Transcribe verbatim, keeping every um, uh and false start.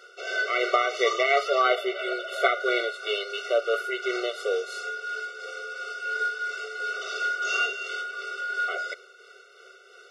Ironbot said, that's why I freaking stopped playing this game, because of freaking missiles.